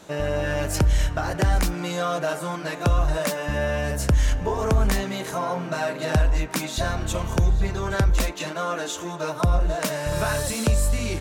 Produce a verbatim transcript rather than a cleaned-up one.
بعدم میاد از اون نگاهت، برو نمیخوام برگردی پیشم، چون خوب میدونم که کنارش خوبه حالت. وقتی نیستی